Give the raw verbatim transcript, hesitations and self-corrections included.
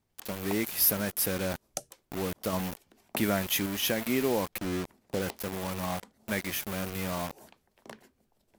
végig, hiszen egyszerre voltam kíváncsi újságíró, aki szerette volna megismerni a